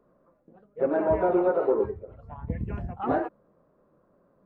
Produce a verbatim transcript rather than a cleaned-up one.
जब मैं मौका दूंगा तब बोलोगे।